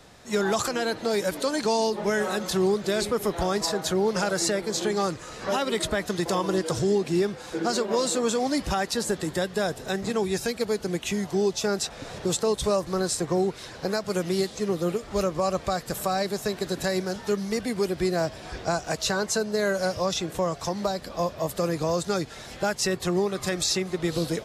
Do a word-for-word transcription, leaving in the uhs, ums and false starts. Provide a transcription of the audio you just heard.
You're looking at it now. If Donegal were in Tyrone, desperate for points, and Tyrone had a second string on, I would expect them to dominate the whole game. As it was, there was only patches that they did that. And, you know, you think about the McHugh goal chance, there was still twelve minutes to go, and that would have made, you know, they would have brought it back to five, I think, at the time. And there maybe would have been a, a, a chance in there, uh, Oisín, for a comeback of, of Donegal's. Now, that said, Tyrone at times seemed to be able to